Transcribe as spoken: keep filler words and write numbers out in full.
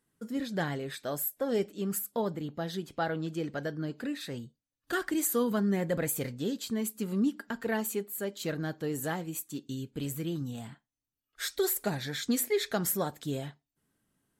утверждали, что стоит им с Одри пожить пару недель под одной крышей, как рисованная добросердечность вмиг окрасится чернотой зависти и презрения. «Что скажешь, не слишком сладкие?»